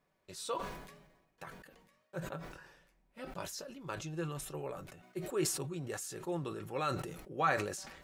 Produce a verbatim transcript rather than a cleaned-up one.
Adesso, tac, è apparsa l'immagine del nostro volante. E questo quindi a secondo del volante wireless